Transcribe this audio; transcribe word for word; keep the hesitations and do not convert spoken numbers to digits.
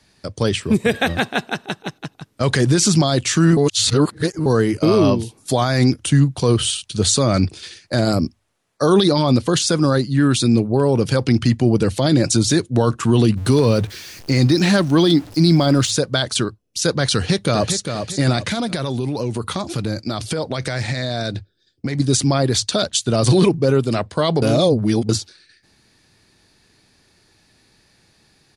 a place real quick. Okay, this is my true story of Ooh. flying too close to the sun. Um, early on, the first seven or eight years in the world of helping people with their finances, it worked really good and didn't have really any minor setbacks or setbacks or hiccups. Or hiccups. And I kind of got a little overconfident, and I felt like I had maybe this Midas touch, that I was a little better than I probably was.